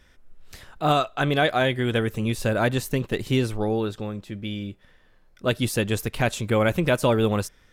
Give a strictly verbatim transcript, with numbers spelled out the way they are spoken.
Uh, I mean, I, I agree with everything you said. I just think that his role is going to be, like you said, just to catch and go. And I think that's all I really want to